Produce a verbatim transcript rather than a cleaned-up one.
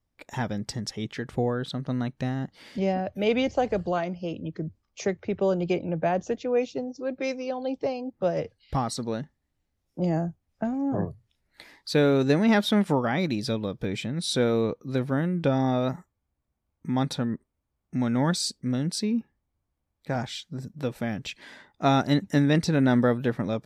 have intense hatred for or something like that. Yeah, maybe it's like a blind hate and you could trick people into getting into bad situations would be the only thing, but possibly. Yeah. Oh. So then we have some varieties of love potions. So the Vern da Montmorency, gosh, the, the French, uh, in, invented a number of different love